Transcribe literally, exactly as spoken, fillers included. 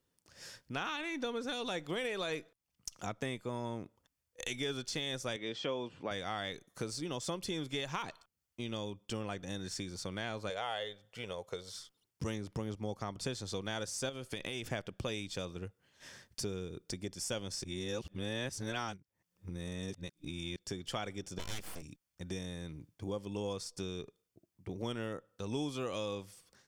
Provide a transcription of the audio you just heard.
Nah, it ain't dumb as hell. Like, granted, like, I think um it gives a chance. Like, it shows, like, all right, because, you know, some teams get hot, you know, during, like, the end of the season. So now it's like, all right, you know, because brings brings more competition. So now the seventh and eighth have to play each other to to get the seventh seed. Man, and then I, man, to try to get to the eighth seed. And then whoever lost, the the winner, the loser of